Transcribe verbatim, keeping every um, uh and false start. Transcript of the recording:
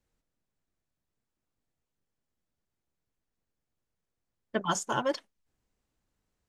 Der Masterarbeit?